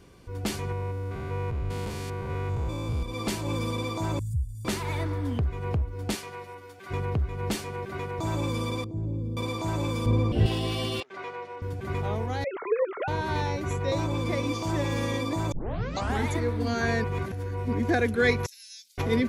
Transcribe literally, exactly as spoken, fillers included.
We've had a great time.